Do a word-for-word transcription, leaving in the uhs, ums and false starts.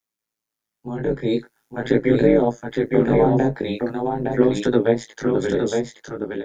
Murder Creek, a tributary of Tonawanda Creek, flows to the west through the village.